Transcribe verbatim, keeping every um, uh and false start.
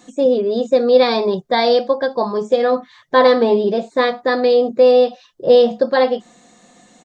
Sí, dice, mira, en esta época, ¿cómo hicieron para medir exactamente esto, para que